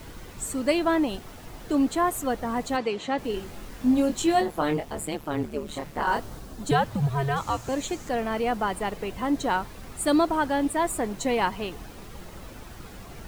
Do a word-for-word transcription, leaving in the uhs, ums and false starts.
सुदैवाने तुमच्या स्वतःच्या देशातील म्युच्युअल फंड असे फंड देऊ शकतात ज्या तुम्हाला आकर्षित करणाऱ्या बाजारपेठांच्या समभागांचा संचय आहे.